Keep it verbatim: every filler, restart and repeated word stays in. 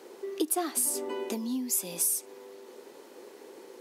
It's us, the Muses.